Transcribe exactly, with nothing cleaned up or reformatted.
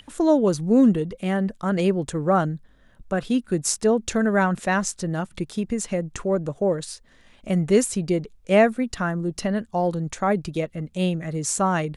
Buffalo was wounded and unable to run, but he could still turn around fast enough to keep his head toward the horse, and this he did every time Lieutenant Alden tried to get an aim at his side.